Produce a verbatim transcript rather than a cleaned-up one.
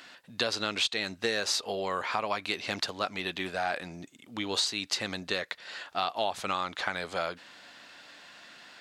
doesn't understand this, or how do I get him to let me to do that? And we will see Tim and Dick uh, off and on kind of uh,